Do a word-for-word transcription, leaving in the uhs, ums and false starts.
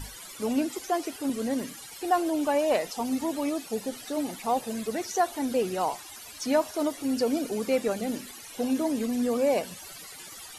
농림축산식품부는 희망농가의 정부 보유 보급종 벼 공급을 시작한 데 이어 지역선호 품종인 오대벼는 공동 육묘에